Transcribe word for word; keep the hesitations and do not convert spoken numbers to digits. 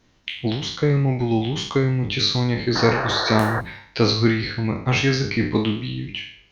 Лускаємо, було лускаємо ті соняхи з арбузцями та з горіхами, аж язики подубіють.